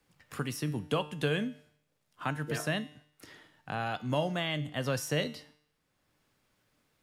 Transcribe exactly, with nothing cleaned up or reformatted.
Pretty simple. Doctor Doom, one hundred percent. Yep. Uh, Mole Man, as I said,